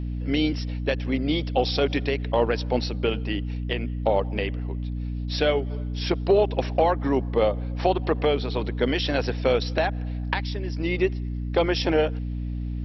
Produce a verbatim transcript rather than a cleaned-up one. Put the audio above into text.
means that we need also to take our responsibility in our neighborhood. So support of our group uh, for the proposals of the Commission as a first step. Action is needed, Commissioner.